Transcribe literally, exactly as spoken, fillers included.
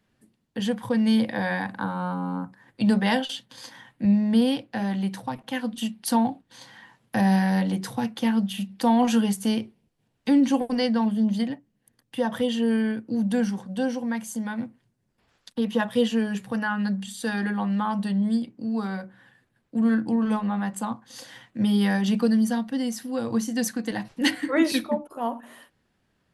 Je prenais, heu, un une auberge, mais heu, les trois quarts du temps, heu, les trois quarts du temps, je restais une journée dans une ville, puis après je ou deux jours, deux jours maximum et puis après je je prenais un autre bus, heu, le lendemain de nuit ou heu, ou le ou le lendemain matin. Mais heu, j'économisais un peu des sous, heu, aussi de ce côté-là. Oui, je comprends.